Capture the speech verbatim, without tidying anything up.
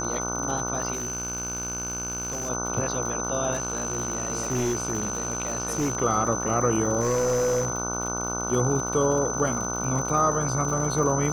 sería más fácil como resolver todas las cosas del día a día. Sí, sí. Que tengo que hacer. Sí, claro, claro. Yo, yo justo, bueno, no estaba pensando en eso lo mismo,